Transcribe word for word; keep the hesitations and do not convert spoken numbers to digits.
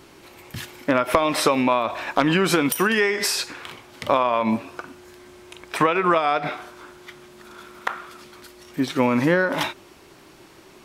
And I found some, uh, I'm using three eighths um, threaded rod. These go in here.